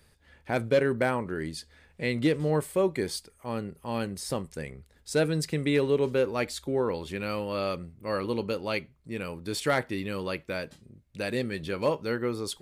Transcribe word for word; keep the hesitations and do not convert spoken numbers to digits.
have better boundaries, and get more focused on on something. Sevens can be a little bit like squirrels, you know, um, or a little bit like, you know, distracted, you know, like that that image of, oh, there goes a squirrel.